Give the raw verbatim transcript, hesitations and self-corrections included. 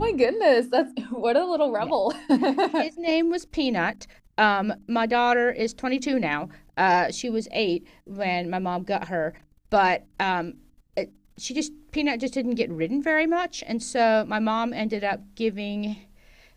my goodness, that's what a little rebel. Yeah. His name was Peanut. Um, my daughter is twenty-two now. Uh, she was eight when my mom got her, but um, it, she just Peanut just didn't get ridden very much, and so my mom ended up giving